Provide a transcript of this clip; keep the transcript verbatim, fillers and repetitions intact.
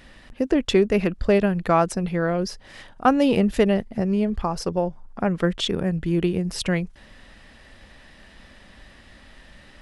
Hitherto they had played on gods and heroes, on the infinite and the impossible, on virtue and beauty and strength.